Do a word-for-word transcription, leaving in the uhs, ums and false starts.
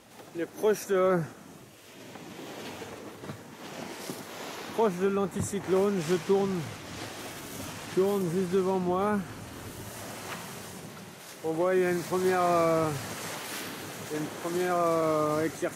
les proches de proche de l'anticyclone. Je tourne tourne juste devant moi. On voit il y a une première euh, une première euh, éclaircie.